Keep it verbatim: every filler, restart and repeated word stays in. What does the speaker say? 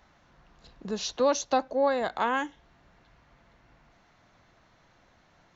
да что ж такое а